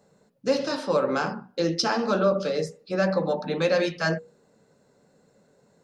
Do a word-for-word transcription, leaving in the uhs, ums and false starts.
De esta forma, el Chango López queda como primer habitante